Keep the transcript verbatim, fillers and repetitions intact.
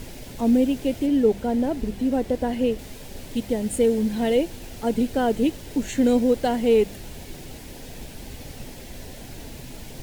अमेरिकेतील लोकांना भीती वाटत आहे की त्यांचे उन्हाळे अधिकाधिक उष्ण होत आहेत.